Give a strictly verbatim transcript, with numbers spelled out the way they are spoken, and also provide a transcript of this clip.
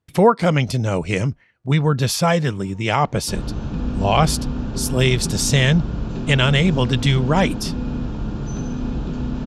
Before coming to know him, we were decidedly the opposite. Lost, slaves to sin, and unable to do right.